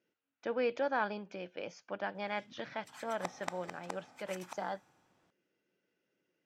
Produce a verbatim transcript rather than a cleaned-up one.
Dywedodd Alun Davies bod angen edrych eto ar y safonau wrth greu deddf.